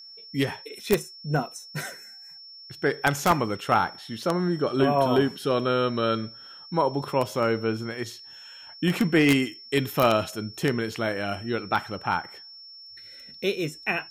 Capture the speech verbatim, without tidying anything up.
Yeah. It's just nuts. It's big, and some of the tracks, you some of them you got loop to oh. loops on them and multiple crossovers, and it's you could be in first, and two minutes later you're at the back of the pack. It is